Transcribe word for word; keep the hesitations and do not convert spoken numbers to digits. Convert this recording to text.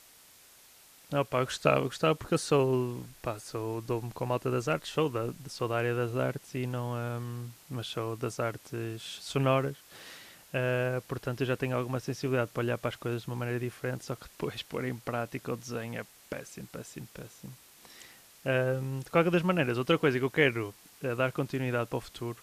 Não, pá, gostava, gostava porque eu sou, pá, sou, dou-me com a malta das artes, sou da, sou da área das artes e não, hum, mas sou das artes sonoras. Uh, portanto, eu já tenho alguma sensibilidade para olhar para as coisas de uma maneira diferente, só que depois pôr em prática o desenho é péssimo, péssimo, péssimo. Um, de qualquer das maneiras, outra coisa que eu quero é dar continuidade para o futuro,